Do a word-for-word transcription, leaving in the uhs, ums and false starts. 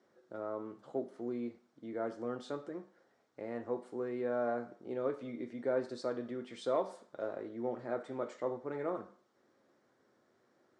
Um, hopefully you guys learned something, and hopefully, uh, you know, if you if you guys decide to do it yourself, uh, you won't have too much trouble putting it on.